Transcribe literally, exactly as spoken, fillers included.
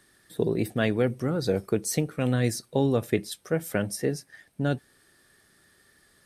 It would be useful if my web browser could synchronize all of its preferences, not